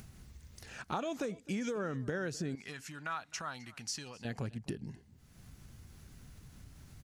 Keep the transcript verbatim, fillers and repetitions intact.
I don't think either are embarrassing if you're not trying to conceal it and act like you didn't.